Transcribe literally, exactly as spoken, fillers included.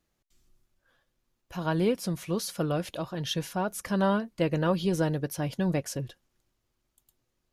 Parallel zum Fluss verläuft auch ein Schifffahrtskanal, der genau hier seine Bezeichnung wechselt.